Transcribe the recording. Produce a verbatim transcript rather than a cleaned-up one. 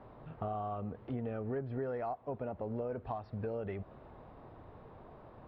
Um, you know, ribs really open up a load of possibility.